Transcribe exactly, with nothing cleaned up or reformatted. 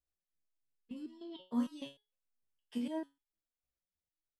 Sí, oye, creo